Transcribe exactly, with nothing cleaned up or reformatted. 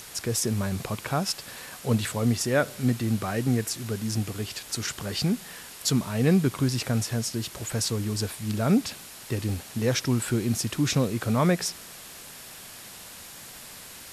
als Gäste in meinem Podcast. Und ich freue mich sehr, mit den beiden jetzt über diesen Bericht zu sprechen. Zum einen begrüße ich ganz herzlich Professor Josef Wieland, der den Lehrstuhl für Institutional Economics